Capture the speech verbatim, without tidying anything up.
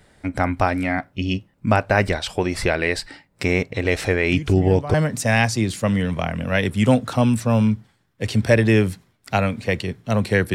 campaña y batallas judiciales que el F B I tuvo. Tenacity is from your environment, right? If you don't come from a competitive, I don't care, I don't care if